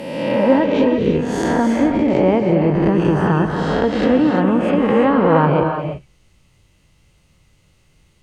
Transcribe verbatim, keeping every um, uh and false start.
यह क्षेत्र समृद्ध जैव विविधता के साथ पतझड़ी वनों से घिरा हुआ है।